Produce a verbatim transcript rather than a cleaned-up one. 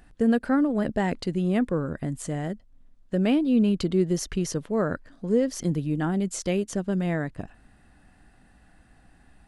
Then the colonel went back to the emperor and said, "The man you need to do this piece of work lives in the United States of America."